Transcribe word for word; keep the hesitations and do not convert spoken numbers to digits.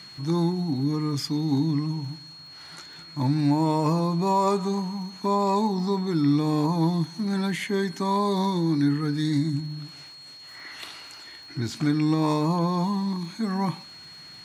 عبده ورسوله أما بعد فأعوذ بالله من الشيطان الرجيم بسم الله الرحمن